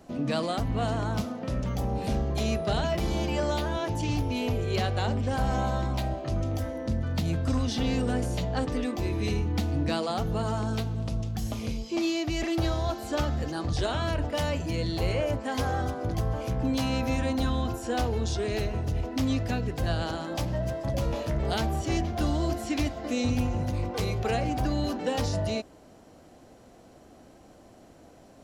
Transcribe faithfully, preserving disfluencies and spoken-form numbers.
голова. И поверила тебе я тогда, и кружилась от любви голова. Не вернется к нам жаркое лето, не вернется уже никогда. Отцветут цветы и пройдут дожди.